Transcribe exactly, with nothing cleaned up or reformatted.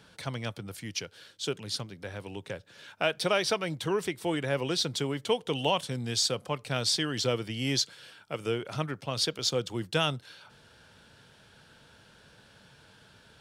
coming up in the future. Certainly something to have a look at. Uh, today, something terrific for you to have a listen to. We've talked a lot in this uh, podcast series over the years, over the one hundred plus episodes we've done,